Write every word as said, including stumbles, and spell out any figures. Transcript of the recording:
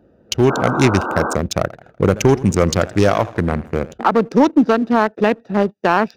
Tod am Ewigkeitssonntag oder Totensonntag, wie er auch genannt wird. Aber Totensonntag bleibt halt da